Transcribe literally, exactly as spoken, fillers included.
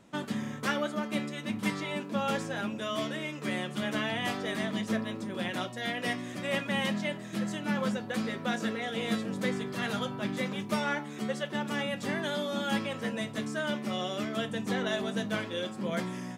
I was walking to the kitchen for some golden grams when I accidentally stepped into an alternate dimension. And soon I was abducted by some aliens from space who kinda looked like Jamie Farr. They sucked out my internal organs and they took some Polaroids and said I was a darn good sport.